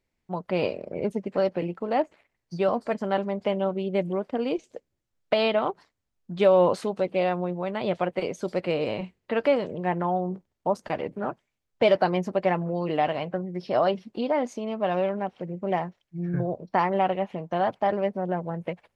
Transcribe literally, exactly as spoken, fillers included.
como que ese tipo de películas. Yo personalmente no vi The Brutalist, pero yo supe que era muy buena y aparte supe que creo que ganó un Óscar, ¿no? Pero también supe que era muy larga, entonces dije, oye, ir al cine para ver una película mu- tan larga sentada, tal vez no la aguante.